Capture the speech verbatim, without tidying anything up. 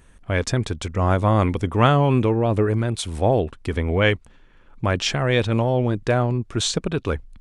I attempted to drive on, but the ground, or rather immense vault, giving way, my chariot and all went down precipitately.